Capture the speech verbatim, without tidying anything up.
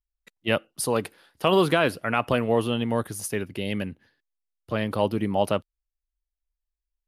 Yep. So like a ton of those guys are not playing Warzone anymore because the state of the game and playing Call of Duty multiplayer.